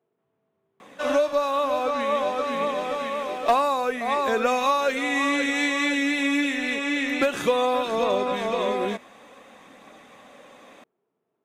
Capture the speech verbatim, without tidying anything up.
ربابی آی الهی بخوابی